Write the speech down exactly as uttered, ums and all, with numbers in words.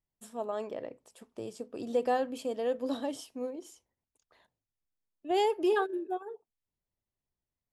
falan gerekti. Çok değişik. Bu illegal bir şeylere bulaşmış. Ve bir anda